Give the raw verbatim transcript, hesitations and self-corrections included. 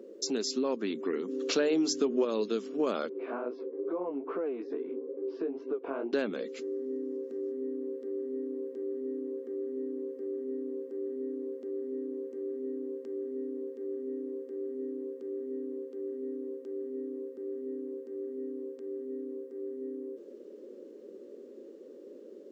Business lobby group claims the world of work has gone crazy since the pandemic.